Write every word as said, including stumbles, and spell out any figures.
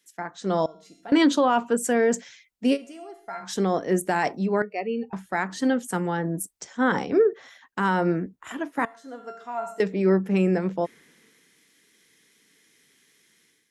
fractional chief financial officers. The idea with fractional is that you are getting a fraction of someone's time um, at a fraction of the cost if you were paying them full.